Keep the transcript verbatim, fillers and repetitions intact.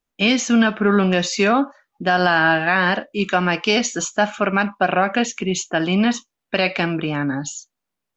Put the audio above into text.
És una prolongació de l'Agar i com aquest està format per roques cristal·lines precambrianes.